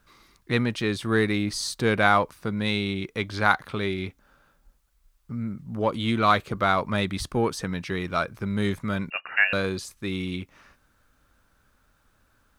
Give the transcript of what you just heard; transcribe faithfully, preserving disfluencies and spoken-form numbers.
images really stood out for me exactly what you like about maybe sports imagery, like the movement, okay. the